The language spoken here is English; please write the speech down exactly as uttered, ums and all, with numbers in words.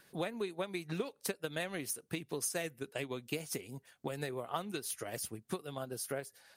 when we when we looked at the memories that people said that they were getting when they were under stress, we put them under stress,